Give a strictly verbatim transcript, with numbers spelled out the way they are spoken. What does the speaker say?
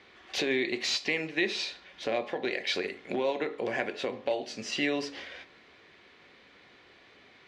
to extend this, so I'll probably actually weld it or have it sort of bolts and seals.